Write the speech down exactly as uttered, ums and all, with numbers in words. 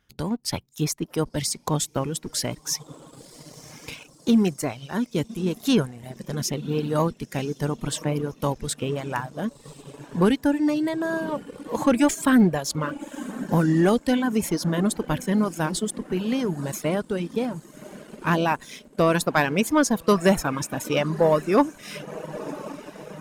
Το τσακίστηκε ο περσικός στόλος του Ξέρξη. Η Μιτζέλα, γιατί εκεί ονειρεύεται να σερβίρει ό,τι καλύτερο προσφέρει ο τόπος και η Ελλάδα, μπορεί τώρα να είναι ένα χωριό φάντασμα, ολότελα βυθισμένο στο παρθένο δάσος του Πηλίου με θέα το Αιγαίο. Αλλά τώρα στο παραμύθι μας αυτό δεν θα μας σταθεί εμπόδιο.